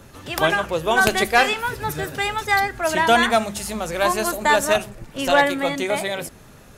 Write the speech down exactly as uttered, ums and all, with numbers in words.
Y bueno, bueno, pues vamos a checar. Nos despedimos ya del programa. Sintónica, muchísimas gracias. Un, un placer estar aquí contigo, señores.